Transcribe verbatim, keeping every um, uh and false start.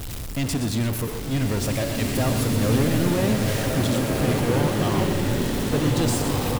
into this universe. Like I, it felt familiar in a way, which is pretty cool. Um, but it just